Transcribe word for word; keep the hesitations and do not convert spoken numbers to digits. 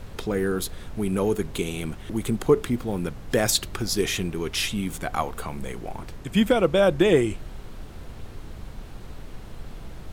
players, we know the game. We can put people in the best position to achieve the outcome they want. If you've had a bad day,